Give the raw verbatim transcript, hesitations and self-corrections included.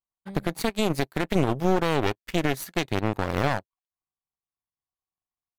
근데 그 책이 이제 그래픽 노블의 외피를 쓰게 되는 거예요.